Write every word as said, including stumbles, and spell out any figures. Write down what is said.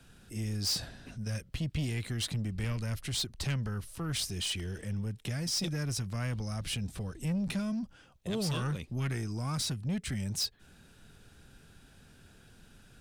is that P P acres can be baled after September first this year, and would guys see that as a viable option for income, or Absolutely. would a loss of nutrients